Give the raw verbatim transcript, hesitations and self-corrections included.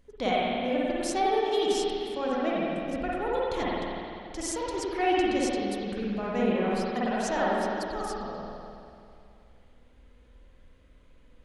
Today we have been sailing east before the wind with but one intent, to set as great a distance between Barbados and ourselves as possible.